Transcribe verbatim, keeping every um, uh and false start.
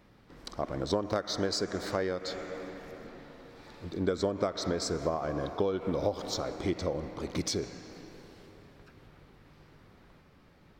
habe eine Sonntagsmesse gefeiert und in der Sonntagsmesse war eine goldene Hochzeit, Peter und Brigitte.